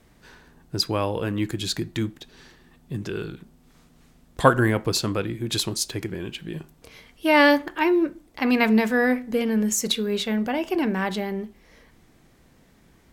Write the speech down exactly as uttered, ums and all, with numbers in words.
as well. And you could just get duped into partnering up with somebody who just wants to take advantage of you. Yeah, I'm, I mean, I've never been in this situation, but I can imagine